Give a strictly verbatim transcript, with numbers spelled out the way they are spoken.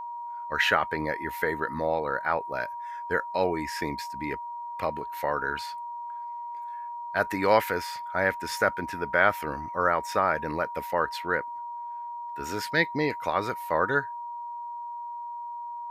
or shopping at your favorite mall or outlet, there always seems to be a public farters. At the office, I have to step into the bathroom or outside and let the farts rip. Does this make me a closet farter?